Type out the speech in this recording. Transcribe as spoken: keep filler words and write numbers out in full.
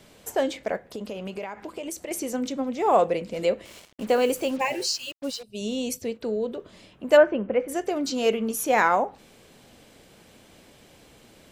bastante para quem quer imigrar, porque eles precisam de mão de obra, entendeu? Então, eles têm vários tipos de visto e tudo. Então, assim, precisa ter um dinheiro inicial.